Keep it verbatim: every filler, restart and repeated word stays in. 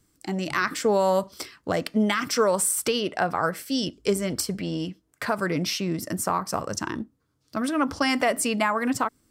And the actual like natural state of our feet isn't to be covered in shoes and socks all the time. So I'm just going to plant that seed now. We're going to talk